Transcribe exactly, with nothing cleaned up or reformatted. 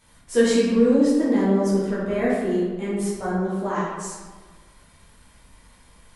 So she bruised the nettles with her bare feet and spun the flax.